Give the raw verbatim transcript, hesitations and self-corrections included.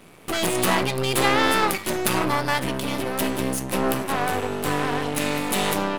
It's dragging me down. Come on, light the candle in this cold heart of mine.